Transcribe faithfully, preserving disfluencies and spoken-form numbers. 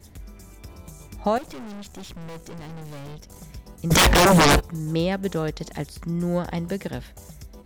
Heute nehme ich dich mit in eine Welt, in der ein Wort mehr bedeutet als nur ein Begriff.